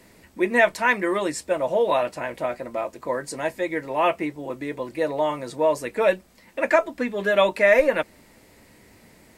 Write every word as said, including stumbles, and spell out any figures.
We didn't have time to really spend a whole lot of time talking about the chords, and I figured a lot of people would be able to get along as well as they could. And a couple people did okay, and a